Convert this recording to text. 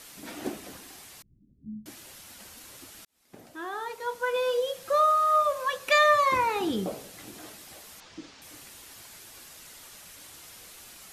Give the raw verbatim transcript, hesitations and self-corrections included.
Ai,頑張れ、いい子。もう一回。